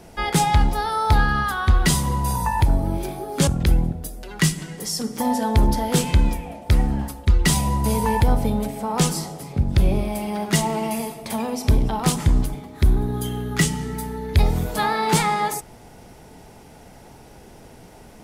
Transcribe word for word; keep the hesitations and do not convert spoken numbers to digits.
There's some things I won't take. Baby, don't feed me false. Yeah, that turns me off.